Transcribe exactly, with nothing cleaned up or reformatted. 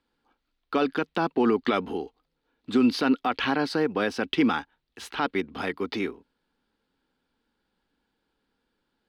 Calcutta polo club हो जुन सन् अठार सय बयसट्ठीमा स्थापित भएको थियो।